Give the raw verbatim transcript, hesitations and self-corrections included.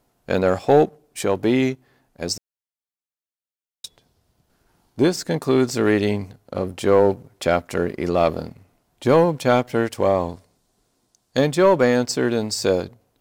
and their hope shall be as the first. This concludes the reading of Job chapter eleven. Job chapter twelve. And Job answered and said,